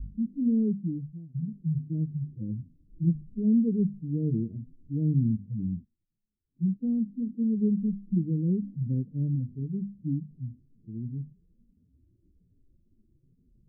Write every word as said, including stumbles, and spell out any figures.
Personality has, as Dawkins said, an splendidest way of explaining things. I found something of interest to relate about almost every street and